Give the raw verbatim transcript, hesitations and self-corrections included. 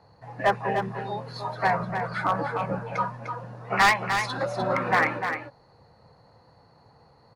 The goalposts ran from end to nine to the goal line.